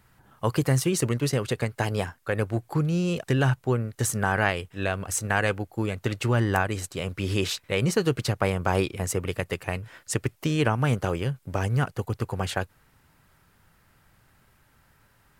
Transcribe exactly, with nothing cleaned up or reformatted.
Okey Tan Sri, sebelum tu saya ucapkan tahniah kerana buku ni telah pun tersenarai dalam senarai buku yang terjual laris di M P H. Dan ini satu pencapaian baik yang saya boleh katakan. Seperti ramai yang tahu ya, banyak tokoh-tokoh masyarakat